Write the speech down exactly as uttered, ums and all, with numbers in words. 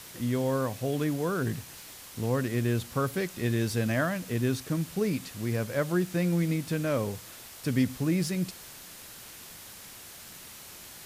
your holy word. Lord, it is perfect, it is inerrant, it is complete. We have everything we need to know to be pleasing to